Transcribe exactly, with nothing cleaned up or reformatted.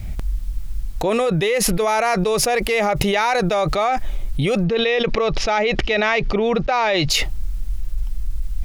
कोनो देश द्वारा दोसर के हथियार दऽ कऽ युद्ध लेल प्रोत्साहित केनाइ क्रूरता अछि।